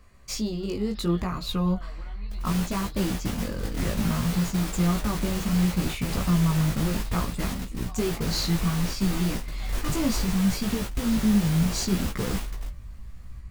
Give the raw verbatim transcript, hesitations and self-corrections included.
系列，就是主打说皇家背景的人嘛，就是只要到便利商店可以寻找到妈妈的味道这样子。这个食堂系列，那这个食堂系列第一名是一个